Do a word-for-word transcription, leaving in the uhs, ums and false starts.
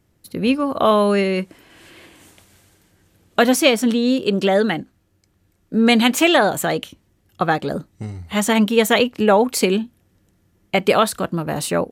Viggo, og, øh, og der ser jeg så lige en glad mand. Men han tillader sig ikke at være glad. Mm. Altså, han giver sig ikke lov til, at det også godt må være sjov.